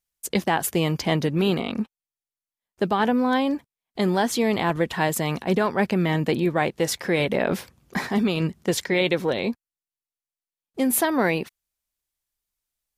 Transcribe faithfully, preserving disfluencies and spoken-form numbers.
if that's the intended meaning. The bottom line, unless you're in advertising, I don't recommend that you write this creative. I mean, this creatively. In summary,